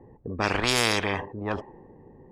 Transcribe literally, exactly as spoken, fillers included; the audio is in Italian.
barriere di